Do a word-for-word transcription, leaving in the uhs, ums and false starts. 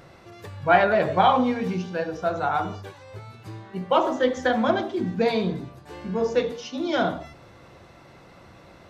vai elevar o nível de estresse dessas aves, e possa ser que semana que vem, que você tinha